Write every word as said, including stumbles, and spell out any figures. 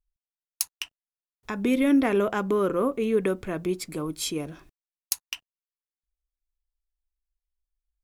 Abiriyo ndalo aboro iyudo prabich gauchiel.